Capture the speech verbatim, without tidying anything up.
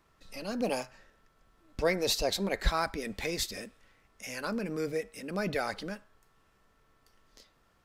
And I'm going to bring this text, I'm going to copy and paste it, and I'm going to move it into my document.